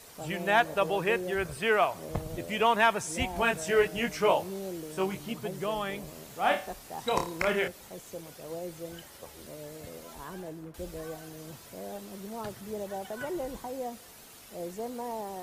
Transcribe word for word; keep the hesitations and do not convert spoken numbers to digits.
You net, double hit, you're at zero. If you don't have a sequence, you're at neutral. So we keep it going, right? Let's go, right here.